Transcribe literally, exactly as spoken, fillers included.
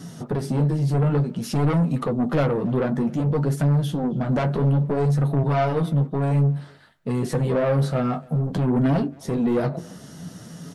Los presidentes hicieron lo que quisieron y como, claro, durante el tiempo que están en su mandato no pueden ser juzgados, no pueden eh, ser llevados a un tribunal, se le acusa